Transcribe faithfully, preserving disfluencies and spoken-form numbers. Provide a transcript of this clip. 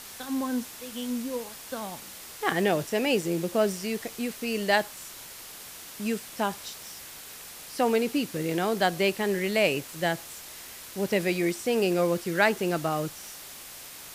someone singing your song. Yeah, no, it's amazing because you c- you feel that you've touched so many people, you know, that they can relate, that whatever you're singing or what you're writing about